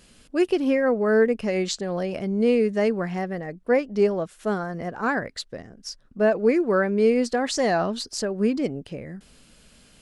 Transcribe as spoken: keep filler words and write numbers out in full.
We could hear a word occasionally and knew they were having a great deal of fun at our expense, but we were amused ourselves, so we didn't care.